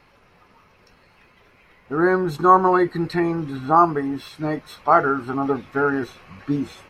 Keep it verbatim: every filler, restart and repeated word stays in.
The rooms normally contained zombies, snakes, spiders, and other various beasts.